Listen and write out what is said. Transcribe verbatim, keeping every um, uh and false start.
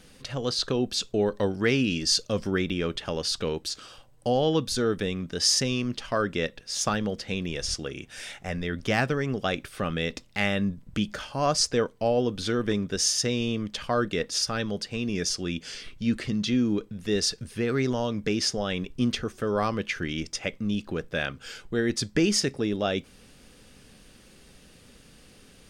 telescopes or arrays of radio telescopes, all observing the same target simultaneously, and they're gathering light from it, and because they're all observing the same target simultaneously, you can do this very long baseline interferometry technique with them, where it's basically like